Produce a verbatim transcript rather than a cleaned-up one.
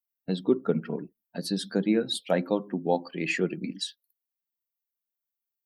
has good control, as his career strikeout-to-walk ratio reveals.